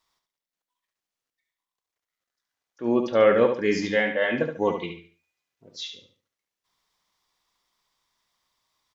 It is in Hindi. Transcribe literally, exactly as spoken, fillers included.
To third of president and voting. अच्छा।